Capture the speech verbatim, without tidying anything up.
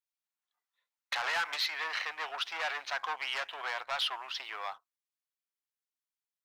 Kalean bizi den jende guztiarentzako bilatu behar da soluzioa.